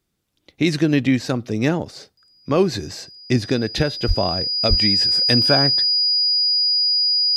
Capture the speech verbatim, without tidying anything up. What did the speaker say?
He's going to do something else. Moses is going to testify of Jesus. In fact,